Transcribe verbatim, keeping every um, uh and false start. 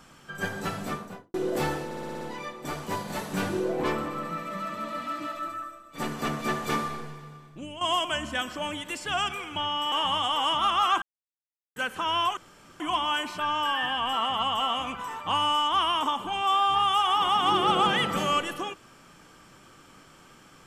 我们像双翼的神马，在草原上啊，怀着你从